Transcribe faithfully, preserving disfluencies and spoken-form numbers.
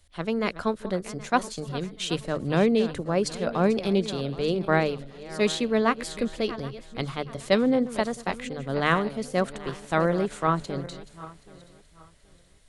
Having that confidence and trust in him, she felt no need to waste her own energy in being brave, so she relaxed completely and had the feminine satisfaction of allowing herself to be thoroughly frightened.